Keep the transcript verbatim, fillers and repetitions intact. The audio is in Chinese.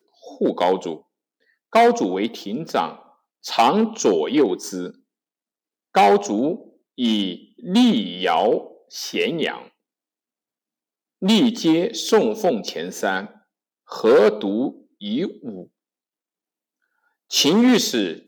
护高主，高主为庭长，常左右之。高主以力摇咸阳，历皆送奉前三，何独以五？秦御史